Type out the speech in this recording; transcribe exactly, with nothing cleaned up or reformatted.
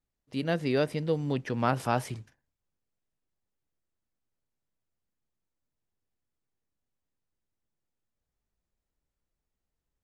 rutina se iba haciendo mucho más fácil.